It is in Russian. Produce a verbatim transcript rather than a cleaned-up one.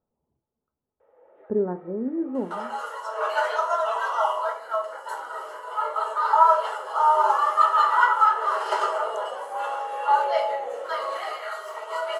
Приложение «Зона».